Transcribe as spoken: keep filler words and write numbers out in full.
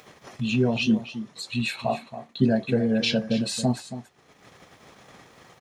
György Cifra qui l'accueille à la chapelle St.